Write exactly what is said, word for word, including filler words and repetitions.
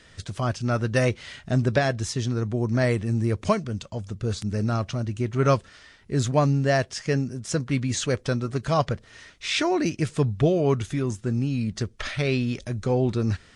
to fight another day, and the bad decision that the board made in the appointment of the person they're now trying to get rid of is one that can simply be swept under the carpet. Surely if the board feels the need to pay a golden